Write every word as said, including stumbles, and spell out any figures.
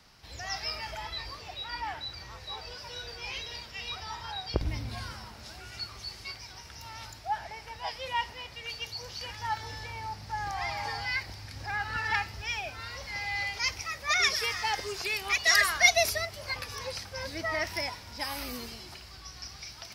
Attends, je peux descendre pour ramener les cheveux. Je vais te la faire, j'arrive.